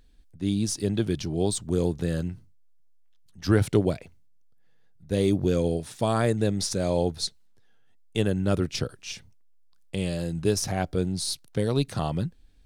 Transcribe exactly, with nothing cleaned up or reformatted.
these individuals will then drift away. They will find themselves in another church. And this happens fairly common